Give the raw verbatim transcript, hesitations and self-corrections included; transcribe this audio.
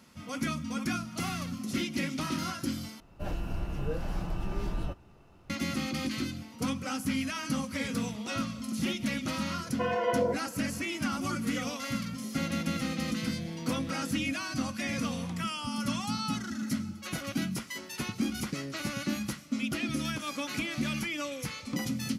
我叫我叫哦，七点半。Complacida no quedó, chicken más, la asesina volvió. Complacida no quedó, calor. Mi tema nuevo, ¿con quién te olvido?